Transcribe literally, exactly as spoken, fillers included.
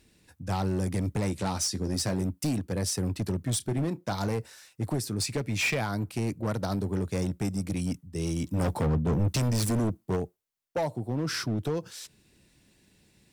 dal gameplay classico di Silent Hill per essere un titolo più sperimentale, e questo lo si capisce anche guardando quello che è il pedigree dei No Code, un team di sviluppo poco conosciuto